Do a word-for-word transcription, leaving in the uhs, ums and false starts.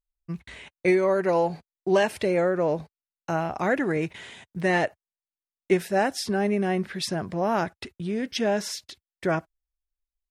aortal, left aortal uh, artery, that if that's ninety-nine percent blocked, you just drop